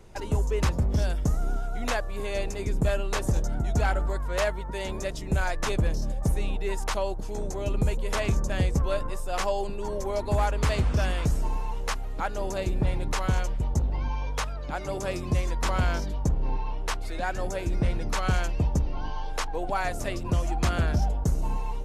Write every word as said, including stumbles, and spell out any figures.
out of your business. Huh. You nappy head niggas better listen. You gotta work for everything that you not given. See this cold cruel world and make you hate things, but it's a whole new world, go out and make things. I know hating ain't a crime. I know hating ain't a crime. Shit, I know hating ain't a crime. But why is hating on your mind?